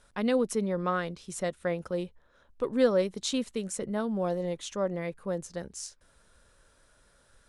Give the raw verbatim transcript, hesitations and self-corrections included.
"I know what's in your mind," he said frankly, "but really, the chief thinks it no more than an extraordinary coincidence."